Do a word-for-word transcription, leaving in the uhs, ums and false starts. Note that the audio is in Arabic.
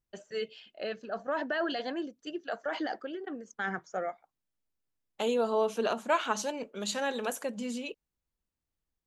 بس آه، في الافراح بقى والاغاني اللي بتيجي في الافراح لا كلنا بنسمعها بصراحة. ايوه، هو في الافراح عشان مش انا اللي ماسكه الدي جي،